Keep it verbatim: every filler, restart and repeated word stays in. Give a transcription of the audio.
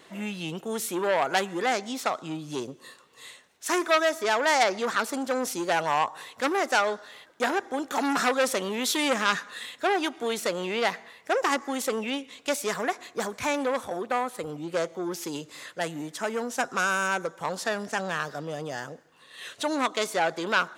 寓言故事喎，例如咧伊索寓言。細個嘅時候咧要考升中試嘅我，咁咧就有一本咁厚嘅成語書嚇，咁啊要背成語嘅。咁但係背成語嘅時候咧，又聽到好多成語嘅故事，例如塞翁失馬、鷸蚌相爭啊咁樣樣。中學嘅時候點啊？